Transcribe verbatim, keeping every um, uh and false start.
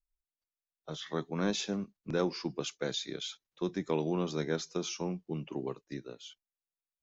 Es reconeixen deu subespècies, tot i que algunes d'aquestes són controvertides.